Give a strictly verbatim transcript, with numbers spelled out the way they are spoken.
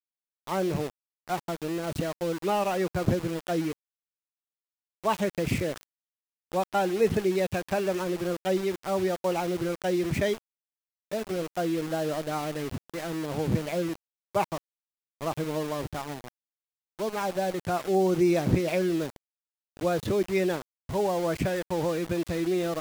عنه أحد الناس يقول: ما رأيك في ابن القيم؟ ضحك الشيخ وقال: مثلي يتكلم عن ابن القيم أو يقول عن ابن القيم شيء؟ ابن القيم لا يعدى عليه لأنه في العلم بحر رحمه الله تعالى، ومع ذلك أوذي في علمه وسجن هو وشيخه ابن تيمية